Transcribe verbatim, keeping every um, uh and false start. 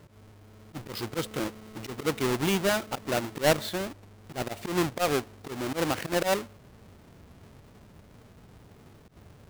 Y, por supuesto, yo creo que obliga a plantearse la dación en pago como norma general